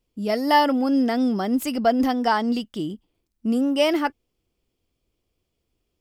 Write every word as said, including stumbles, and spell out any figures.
ಯಲ್ಲಾರ್ ಮುಂದ್ ನಂಗ್ ಮನ್ಸಿಗಿ ಬಂದ್ಹಂಗ ಅನ್ಲಿಕ್ಕಿ ನಿಂಗೇನ್ ಹಕ್.